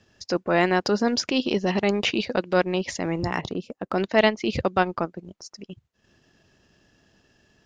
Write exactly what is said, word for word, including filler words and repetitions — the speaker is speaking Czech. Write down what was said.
Vystupuje na tuzemských i zahraničních odborných seminářích a konferencích o bankovnictví.